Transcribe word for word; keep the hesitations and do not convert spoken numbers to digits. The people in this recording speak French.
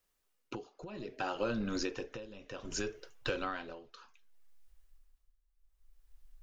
Pourquoi les paroles nous étaient-elles interdites de l'un à l'autre?